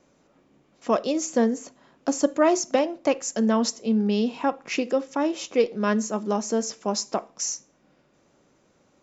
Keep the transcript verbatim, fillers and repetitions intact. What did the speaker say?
For instance, a surprise bank tax announced in May helped trigger five straight months of losses for stocks